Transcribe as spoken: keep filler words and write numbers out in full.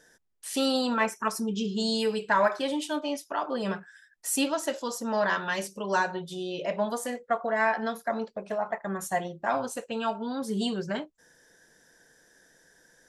Sim, mais próximo de rio e tal. Aqui a gente não tem esse problema. Se você fosse morar mais pro lado de. É bom você procurar não ficar muito para aquele lá para Camaçari e tal. Você tem alguns rios, né?